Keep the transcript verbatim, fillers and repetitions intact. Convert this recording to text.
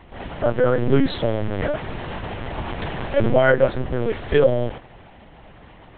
are very loose on there. And the wire doesn't really feel